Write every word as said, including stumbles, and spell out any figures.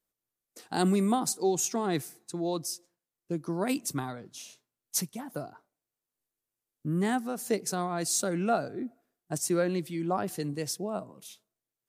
And we must all strive towards the great marriage together. Never fix our eyes so low as to only view life in this world.